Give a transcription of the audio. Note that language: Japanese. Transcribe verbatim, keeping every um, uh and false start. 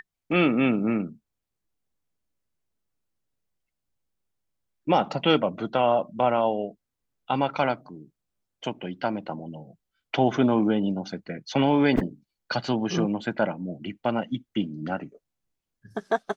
うんうんうん。まあ、例えば豚バラを甘辛くちょっと炒めたものを豆腐の上に乗せて、その上に鰹節をうん。乗せたらもう立派な一品になるよ。